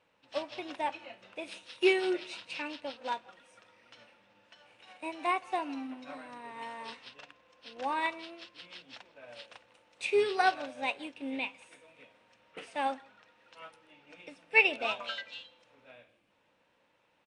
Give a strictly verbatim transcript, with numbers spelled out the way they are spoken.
opens up this huge chunk of levels. And that's um uh, one, two levels that you can miss. So it's pretty big.